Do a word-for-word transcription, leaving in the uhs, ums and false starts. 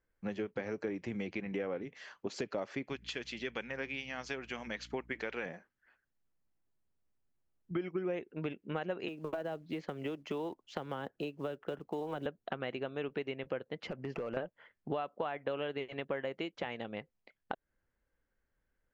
ने जो पहल करी थी मेक इन इंडिया वाली, उससे काफी कुछ चीजें बनने लगी हैं यहाँ से, और जो हम एक्सपोर्ट भी कर रहे हैं। बिल्कुल भाई बिल, मतलब एक बात आप ये समझो, जो सामान एक वर्कर को मतलब अमेरिका में रुपए देने पड़ते हैं छब्बीस डॉलर, वो आपको आठ डॉलर देने पड़ रहे थे चाइना में।